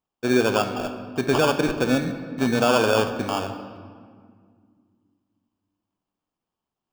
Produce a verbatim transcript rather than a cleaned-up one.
tretze de càmera. Tritejava tristament dins de l'ala estimada.